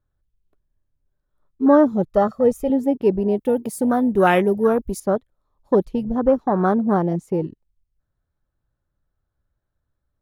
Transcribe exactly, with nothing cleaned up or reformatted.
মই হতাশ হৈছিলো যে কেবিনেটৰ কিছুমান দুৱাৰ লগোৱাৰ পিছত সঠিকভাৱে সমান হোৱা নাছিল।